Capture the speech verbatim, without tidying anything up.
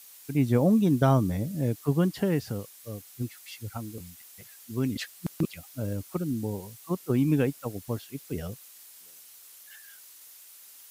그리 이제 옮긴 다음에 예 그 근처에서 어 경축식을 한 건 이제 이번이 처음이죠. 예 그런 뭐 그것도 의미가 있다고 볼 수 있고요. 네.